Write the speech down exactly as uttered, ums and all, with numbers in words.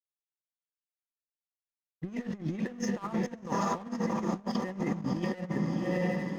Weder die Lebenstage noch sonstige Umstände im Leben